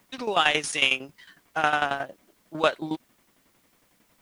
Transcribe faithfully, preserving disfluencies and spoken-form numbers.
utilizing uh, what